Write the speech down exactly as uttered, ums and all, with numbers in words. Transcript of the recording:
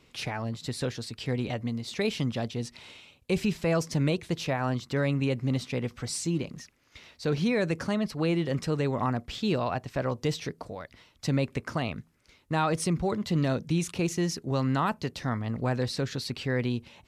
challenge to Social Security Administration judges if he fails to make the challenge during the administrative proceedings. So here, the claimants waited until they were on appeal at the federal district court to make the claim. Now, it's important to note these cases will not determine whether Social Security